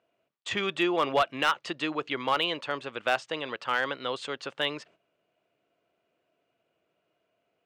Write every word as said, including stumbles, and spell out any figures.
to do and what not to do with your money in terms of investing and retirement and those sorts of things.